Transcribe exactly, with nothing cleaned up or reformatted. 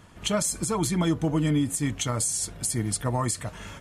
Čas zauzimaju pobunjenici, čas sirijska vojska.